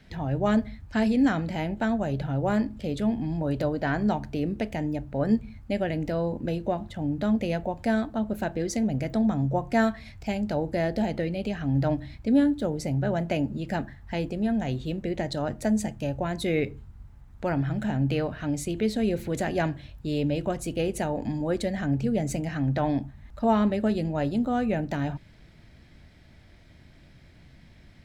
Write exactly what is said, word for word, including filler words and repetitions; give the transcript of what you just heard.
台灣派遣艦艇包圍台灣，其中五枚導彈落點逼近日本，呢個令到美國從當地嘅國家，包括發表聲明嘅東盟國家，聽到嘅都係對呢啲行動點樣造成不穩定，以及係點樣危險表達咗真實嘅關注。布林肯強調行事必須要負責任，而美國自己就唔會進行挑釁性嘅行動。佢話美國認為應該讓大